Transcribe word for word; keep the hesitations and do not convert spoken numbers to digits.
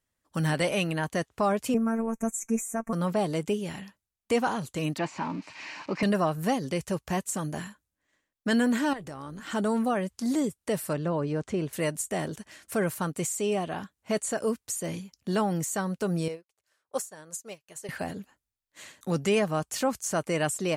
Hon hade ägnat ett par timmar åt att skissa på novellidéer. Det var alltid intressant och kunde vara väldigt upphetsande. Men den här dagen hade hon varit lite för loj och tillfredsställd för att fantisera, hetsa upp sig, långsamt och mjukt och sen smeka sig själv. Och det var trots att deras lek